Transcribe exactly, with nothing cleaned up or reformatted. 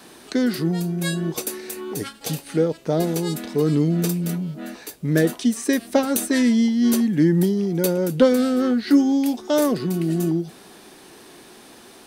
jour et qui flirte entre nous, mais qui s'efface et illumine de jour en jour.